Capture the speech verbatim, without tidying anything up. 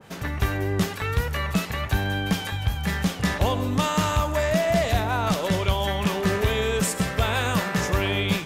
On my